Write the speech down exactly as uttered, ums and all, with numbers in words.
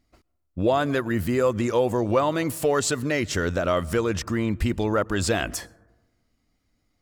One that revealed the overwhelming force of nature that our Village Green people represent.